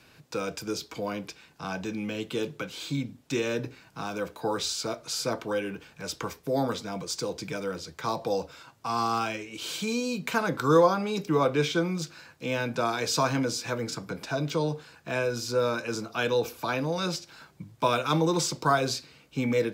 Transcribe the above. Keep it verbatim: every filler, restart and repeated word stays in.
uh, to this point, uh, didn't make it, but he did. Uh, they're of course se separated as performers now, but still together as a couple. Uh, he kind of grew on me through auditions, and uh, I saw him as having some potential as uh, as an Idol finalist, but I'm a little surprised he made it